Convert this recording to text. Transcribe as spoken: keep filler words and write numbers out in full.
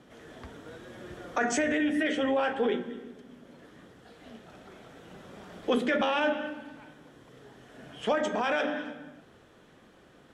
अच्छे दिन से शुरुआत हुई, उसके बाद स्वच्छ भारत